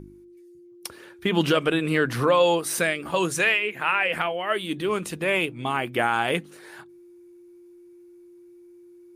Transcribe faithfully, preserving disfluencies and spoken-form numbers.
People jumping in here. Dro saying, Jose, hi, how are you doing today, my guy?